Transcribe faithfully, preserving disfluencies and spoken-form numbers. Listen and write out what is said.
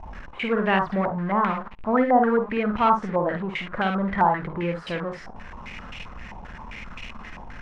She would have asked Morton now, only that it would be impossible that he should come in time to be of service.